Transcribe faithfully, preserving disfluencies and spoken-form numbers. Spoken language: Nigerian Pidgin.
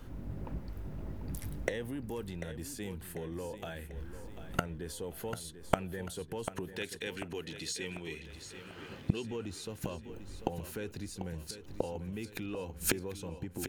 Everybody na the same for law eye, and they suppose and them suppose protect everybody the same way. Nobody suffer unfair treatment or make law favor some people